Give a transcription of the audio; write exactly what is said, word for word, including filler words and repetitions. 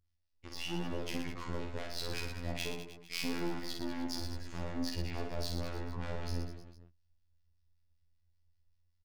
It's vital to recall that social connection, sharing experiences with friends can help us weather the horizon.